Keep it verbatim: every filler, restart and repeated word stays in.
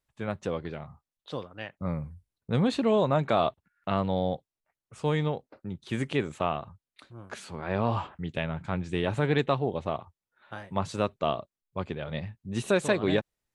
ってなっちゃうわけじゃん。そうだね。うん。でむしろなんかあのそういうのに気づけずさ、うん、クソがよみたいな感じでやさぐれた方がさ、はい、マシだったわけだよね。実際最後や、ね、